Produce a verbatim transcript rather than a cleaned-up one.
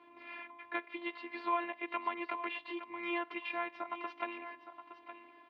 Как видите, визуально эта монета почти не отличается от остальных.